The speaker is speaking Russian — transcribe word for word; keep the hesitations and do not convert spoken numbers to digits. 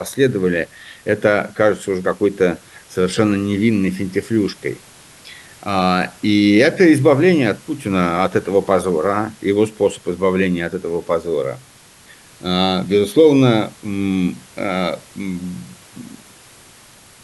последовали, это кажется уже какой-то совершенно невинной финтифлюшкой. И это избавление от Путина, от этого позора, его способ избавления от этого позора. Безусловно,